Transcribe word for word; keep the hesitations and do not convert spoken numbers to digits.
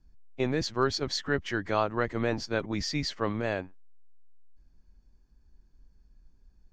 In this verse of scripture, God recommends that we cease from man.